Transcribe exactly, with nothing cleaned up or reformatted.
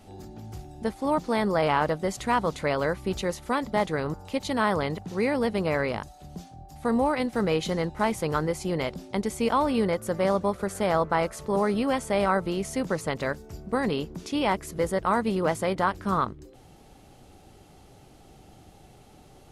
The floor plan layout of this travel trailer features front bedroom, kitchen island, rear living area. For more information and pricing on this unit, and to see all units available for sale by Explore U S A R V Supercenter, Boerne, T X, visit R V U S A dot com.